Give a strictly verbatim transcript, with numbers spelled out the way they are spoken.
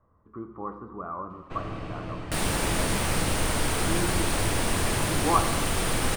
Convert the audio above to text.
brute force as well, and it's fighting back up. One.